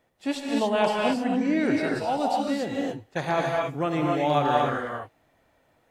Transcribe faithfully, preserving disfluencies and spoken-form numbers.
Just in the last hundred years, that's all it's been to have running water